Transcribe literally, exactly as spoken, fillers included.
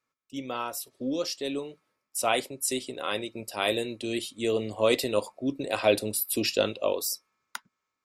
Die Maas-Ruhr-Stellung zeichnet sich in einigen Teilen durch ihren heute noch guten Erhaltungszustand aus.